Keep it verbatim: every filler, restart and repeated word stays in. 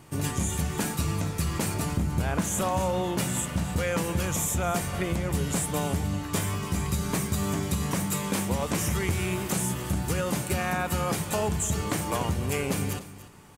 and our souls will disappear in smoke. For the trees will gather hopes and longing